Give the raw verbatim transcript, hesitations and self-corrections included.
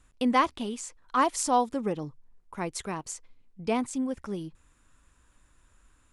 "In that case, I've solved the riddle," cried Scraps, dancing with glee.